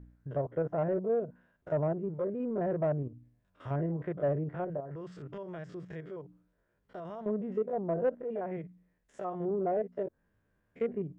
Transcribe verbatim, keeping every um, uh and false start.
Doctor Sahib तव्हांजी वॾी महिरबानी। हाणे मूंखे पहिरीं खां ॾाढो सुठो महसूस थिए पियो। तव्हां मुंहिंजी जेका मदद कई आहे सा मूं लाइ चङी थी।